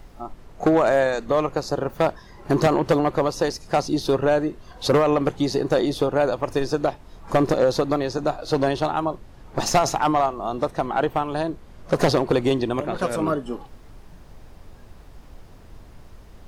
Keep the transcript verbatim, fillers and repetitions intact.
kuwa doolarka sarrifa intaan u tagno kaba sayska kaas ii soo raadi sarwaal lambarkiisa inta ii soo raadi afartan iyo saddex soddon iyo saddex soddon iyo shan camal wax saas camal aan dadka macrifaan lahayn dadkaas aan kala geen jirnay markaan Soomaali joogto